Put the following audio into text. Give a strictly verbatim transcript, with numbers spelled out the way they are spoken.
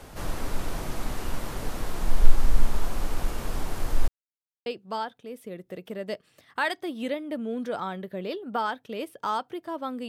Barclays எடுத்திருக்கிறது. அடுத்த இரண்டு மூன்று ஆண்டுகளில் பார்க்லேஸ் ஆப்பிரிக்கா வங்கி